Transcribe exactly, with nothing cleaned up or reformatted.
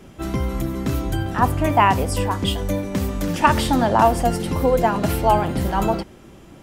After that is traction. Traction allows us to cool down the fluorine to normal temperature.